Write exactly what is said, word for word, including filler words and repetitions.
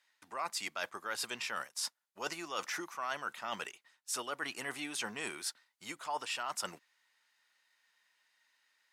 Brought to you by Progressive Insurance. Whether you love true crime or comedy, celebrity interviews or news, you call the shots on